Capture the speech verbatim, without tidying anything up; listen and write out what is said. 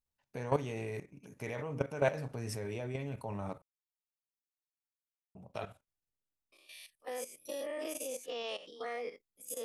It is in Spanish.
Pero oye, quería preguntarte era eso, pues si se veía bien con la como tal. Pues quiero decir que igual si